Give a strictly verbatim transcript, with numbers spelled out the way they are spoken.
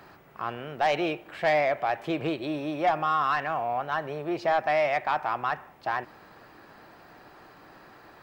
അന്തരീക്ഷേ പഥിഭിരീയമാനോ ന നിവിശതേ കഥമച്ചൻ